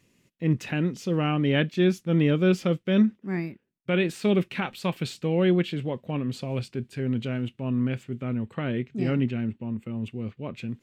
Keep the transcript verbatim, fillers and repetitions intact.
intense around the edges than the others have been. Right. But it sort of caps off a story, which is what Quantum of Solace did too in the James Bond myth with Daniel Craig, the yeah. only James Bond films worth watching.